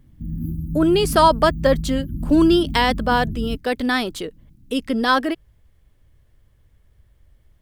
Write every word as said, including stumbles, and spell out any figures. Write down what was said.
उन्नी सौ बत्तर च खूनी ऐतबार दियें घटनाएं च इक नागरिक